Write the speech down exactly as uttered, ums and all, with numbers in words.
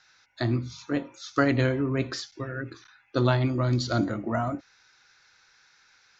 and Frederiksberg, the line runs underground.